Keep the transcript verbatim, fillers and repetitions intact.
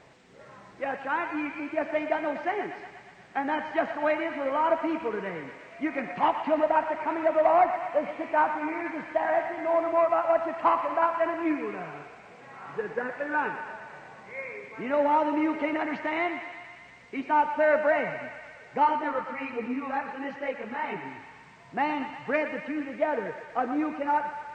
Yeah, that's right. You, you just ain't got no sense. And that's just the way it is with a lot of people today. You can talk to them about the coming of the Lord. They stick out their ears and stare at you, knowing more about what you're talking about than a mule does. That's exactly right. You know why the mule can't understand? He's not thoroughbred. God never created a mule. That was a mistake of man. Man bred the two together. A mule cannot